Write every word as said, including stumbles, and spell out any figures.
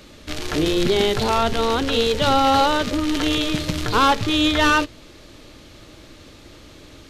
নিয়ে ধরণীর ধুলি আছি